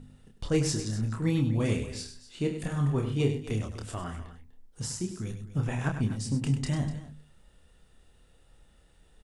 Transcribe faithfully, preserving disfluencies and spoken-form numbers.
Places in the green ways, she had found what he had failed to find, the secret of happiness and content.